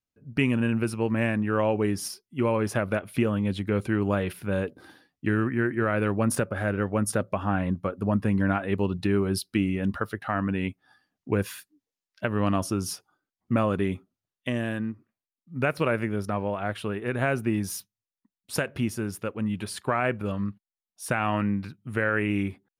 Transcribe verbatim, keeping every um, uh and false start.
being an invisible man, you're always, you always have that feeling as you go through life that you're, you're, you're either one step ahead or one step behind. But the one thing you're not able to do is be in perfect harmony with everyone else's melody. And that's what I think this novel actually, it has these set pieces that when you describe them sound very